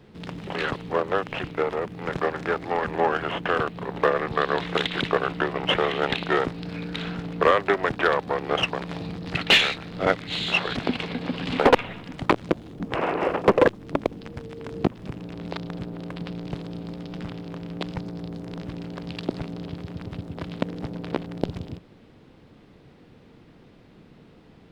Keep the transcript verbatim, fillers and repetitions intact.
Yeah, well, they'll keep that up, and they're going to get more and more hysterical about it. I don't think they're going to do themselves any good. But I'll do my job on this one. All right. Sweet. Thanks.